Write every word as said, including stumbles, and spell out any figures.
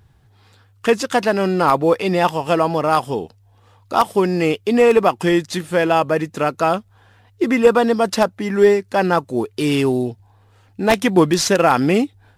Kgetsi kgatlhanong nabo e ne ya gogelwa morago ka gonne e ne le bakgweetsi fela ba ditraka ebile ba ne ba thapilwe ka nako eo. Nna ke Bobby Serame